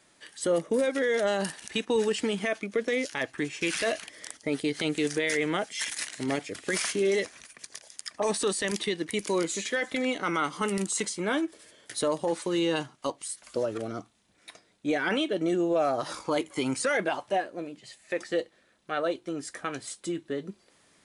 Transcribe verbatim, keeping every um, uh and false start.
So whoever uh, people wish me happy birthday, I appreciate that. Thank you, thank you very much. I much appreciate it. Also, same to the people who are subscribed to me. I'm at one hundred sixty-nine. So hopefully, uh, oops, the light went up. Yeah, I need a new uh, light thing. Sorry about that. Let me just fix it. My light thing's kind of stupid.